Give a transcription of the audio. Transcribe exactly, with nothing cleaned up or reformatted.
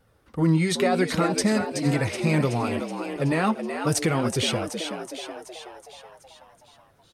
But when you use gathered content, you can get a handle on it. And now, let's get on with the show.